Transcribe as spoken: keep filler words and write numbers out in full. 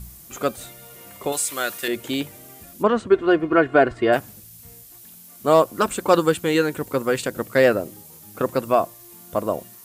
na przykład kosmetyki. Można sobie tutaj wybrać wersję. No, dla przykładu weźmy jeden kropka dwadzieścia kropka jeden. Kropka dwa, pardon.